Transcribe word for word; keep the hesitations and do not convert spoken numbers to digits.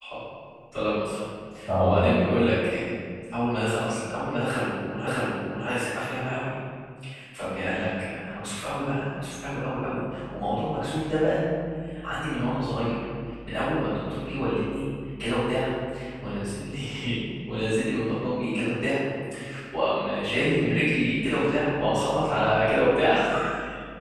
اه، طلب مدفع. اه. وبعدين بيقول لك اول ما دخل اصلا، اول ما دخلوا ودخلوا والرايه سقف جامد قوي، فقام جاي قال لك انا مكسوف قوي بقى، مكسوف قوي قوي قوي. وموضوع مكسوف ده بقى عندي من وانا صغير، من اول ما الدكتور جه ولدني كده وبتاع، ونزل لي ونزل لي من بطن امي كده وبتاع، وقام شايلني من رجلي كده وبتاع، وقام خبط على كده وبتاع.